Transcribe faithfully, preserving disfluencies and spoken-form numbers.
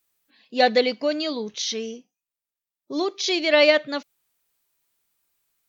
Я далеко не лучший. Лучший, вероятно,